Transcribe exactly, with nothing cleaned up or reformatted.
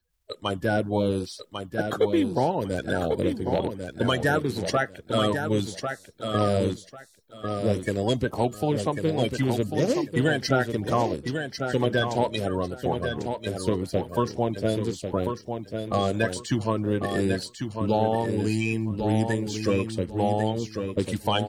My dad was. My dad I could was, be wrong on that now. That I think about that. Now, my dad was a track. Uh, my dad was track. Uh, uh, like an Olympic hopeful or like something. Like he was a. Really? He ran track in college. He ran track. So my dad taught me how to run the four hundred. So it was like first one ten is sprint. First one ten. Uh, next two hundred is next two hundred long, lean, breathing strokes. Like long strokes. Like you find